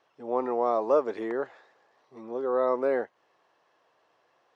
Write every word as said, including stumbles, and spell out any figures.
You're wondering why I love it here. You can look around there.